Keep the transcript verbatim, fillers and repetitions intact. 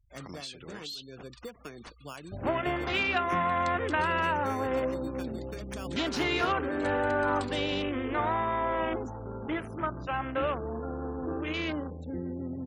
And then again, when there's a difference, why do you pulling me on my way into your loving arms? This much I know is true.